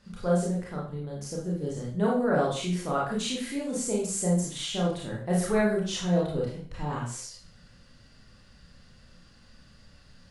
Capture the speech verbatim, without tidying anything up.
pleasant accompaniments of the visit. Nowhere else, she thought, could she feel the same sense of shelter as where her childhood had passed.